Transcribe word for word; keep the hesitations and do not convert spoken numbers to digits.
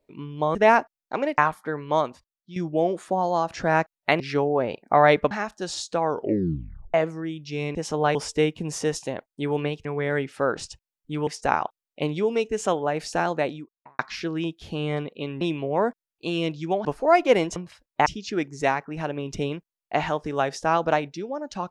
month that, I'm going to after month, you won't fall off track and enjoy, all right? But you have to start every gin. This will stay consistent. You will make January first. You will style. And you will make this a lifestyle that you actually can enjoy more. And you won't, before I get into it, I'll teach you exactly how to maintain a healthy lifestyle, but I do want to talk